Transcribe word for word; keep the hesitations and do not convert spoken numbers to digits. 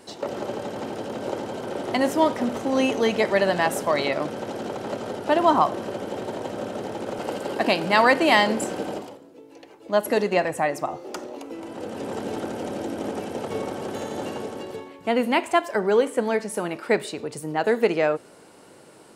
And this won't completely get rid of the mess for you, but it will help. Okay, now we're at the end. Let's go to the other side as well. Now these next steps are really similar to sewing a crib sheet, which is another video.